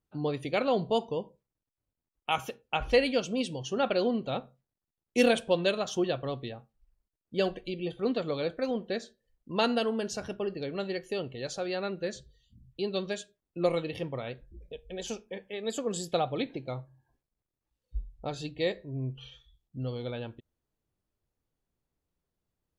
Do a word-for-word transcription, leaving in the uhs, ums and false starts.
modificarla un poco, hace, hacer ellos mismos una pregunta y responder la suya propia. Y aunque y les preguntes lo que les preguntes, mandan un mensaje político en una dirección que ya sabían antes y entonces lo redirigen por ahí. En eso, en eso consiste la política. Así que no veo que la hayan pillado.